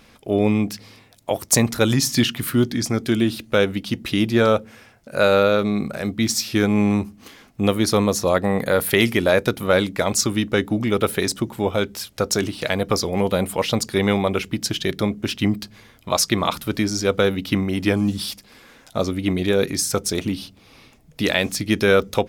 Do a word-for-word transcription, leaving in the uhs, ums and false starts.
Und auch zentralistisch geführt ist natürlich bei Wikipedia ähm, ein bisschen, na wie soll man sagen, äh, fehlgeleitet, weil ganz so wie bei Google oder Facebook, wo halt tatsächlich eine Person oder ein Vorstandsgremium an der Spitze steht und bestimmt, was gemacht wird, ist es ja bei Wikimedia nicht. Also Wikimedia ist tatsächlich die einzige der Top